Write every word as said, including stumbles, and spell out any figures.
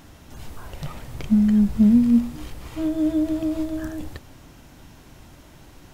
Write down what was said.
floating away.